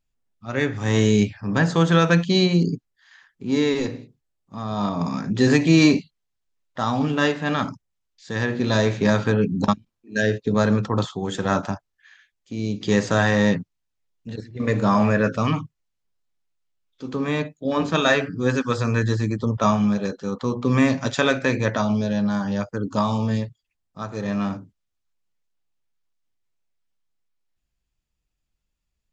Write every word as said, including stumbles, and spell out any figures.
अरे भाई, मैं सोच रहा था कि ये आ, जैसे कि टाउन लाइफ है ना, शहर की लाइफ या फिर गांव की लाइफ के बारे में थोड़ा सोच रहा था कि कैसा है। जैसे कि मैं गांव में रहता हूँ ना, तो तुम्हें कौन सा लाइफ वैसे पसंद है? जैसे कि तुम टाउन में रहते हो, तो तुम्हें अच्छा लगता है क्या टाउन में रहना या फिर गांव में आके रहना?